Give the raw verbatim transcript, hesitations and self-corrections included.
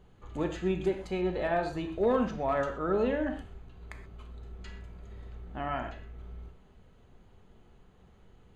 which we dictated as the orange wire earlier. All right.